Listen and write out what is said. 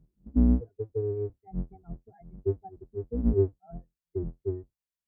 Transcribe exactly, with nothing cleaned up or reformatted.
services and can also identify the people who are dangerous